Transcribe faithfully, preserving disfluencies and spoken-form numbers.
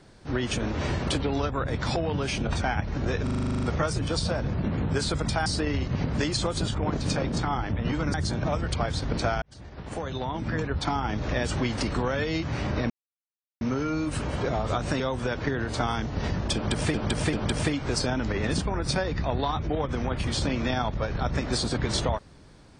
region to deliver a coalition attack. The, the president just said it. This of attack, see, these sorts is going to take time, and you're going to act in other types of attacks for a long period of time as we degrade and move, uh, I think, over that period of time to defeat, defeat, defeat this enemy. And it's going to take a lot more than what you've seen now, but I think this is a good start.